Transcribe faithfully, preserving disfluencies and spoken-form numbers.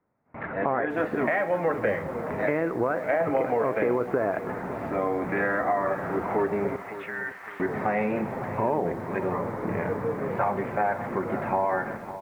And all right. And one more thing. And what? And one more okay, thing. Okay, what's that? So there are recording pictures, replaying. Oh. Little yeah. sound effects for guitar.